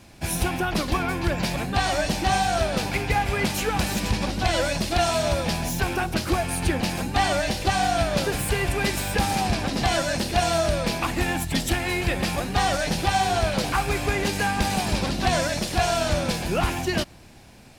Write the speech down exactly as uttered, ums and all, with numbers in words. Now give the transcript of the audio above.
Sometimes I worry, America, in God we trust, America. Sometimes I question, America, the seeds we sow, America. Our history's changing, America. I weep for you now, America. I still